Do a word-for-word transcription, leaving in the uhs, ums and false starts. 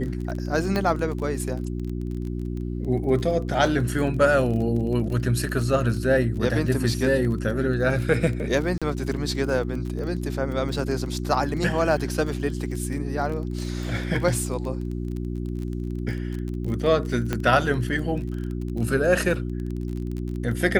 عايزين نلعب لعب كويس يعني. و- وتقعد تعلم فيهم بقى و... و- وتمسك الزهر ازاي يا بنتي وتحدف مش كده ازاي وتعمله مش عارف يا بنتي، ما بتترميش كده يا بنتي، يا بنتي فهمي بقى، مش هت... مش هتعلميها ولا هتكسبي في ليلتك السين يعني. وبس والله. وتقعد تتعلم فيهم، وفي الاخر الفكرة